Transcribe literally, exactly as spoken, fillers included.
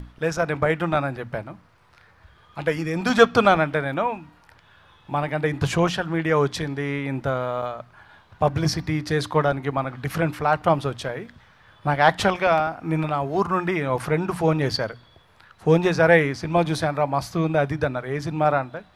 లేదు సార్ నేను బయట ఉన్నానని చెప్పాను. అంటే ఇది ఎందుకు చెప్తున్నానంటే, నేను మనకంటే ఇంత సోషల్ మీడియా వచ్చింది, ఇంత పబ్లిసిటీ చేసుకోవడానికి మనకు డిఫరెంట్ ప్లాట్ఫామ్స్ వచ్చాయి. నాకు యాక్చువల్గా నిన్న నా ఊరు నుండి ఒక ఫ్రెండ్ ఫోన్ చేశారు. ఫోన్ చేశారే, ఈ సినిమా చూశాను రా, మస్తు ఉంది అది ఇది అన్నారు. ఏ సినిమా రా అంటే,